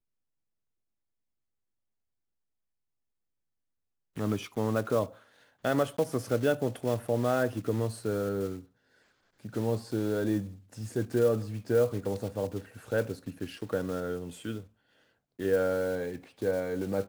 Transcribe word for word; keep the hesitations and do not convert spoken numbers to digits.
Non, mais je suis complètement d'accord. Ah, moi, je pense que ce serait bien qu'on trouve un format qui commence, euh, qui commence euh, allez, dix-sept heures, dix-huit heures, qui commence à faire un peu plus frais parce qu'il fait chaud quand même euh, dans le sud. Et, euh, et puis que le matin.